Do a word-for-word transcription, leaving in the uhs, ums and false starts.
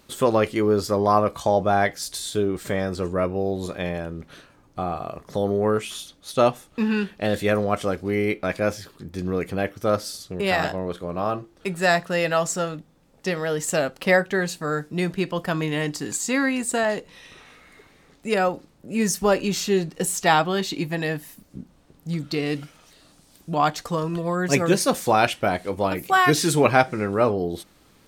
felt like it was a lot of callbacks to fans of Rebels and uh, Clone Wars stuff. Mm-hmm. And if you hadn't watched it like we, like us, it didn't really connect with us. We were yeah. kind of wondering what's going on. Exactly. And also didn't really set up characters for new people coming into the series that, you know, use what you should establish, even if you did watch Clone Wars. Like, or this is a flashback of, like, flash- this is what happened in Rebels.